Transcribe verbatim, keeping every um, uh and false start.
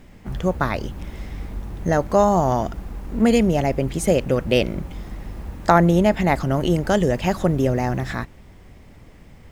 ทั่วไปแล้วก็ไม่ได้มีอะไรเป็นพิเศษโดดเด่นตอนนี้ในแผนกของน้องอิงก็เหลือแค่คนเดียวแล้วนะคะ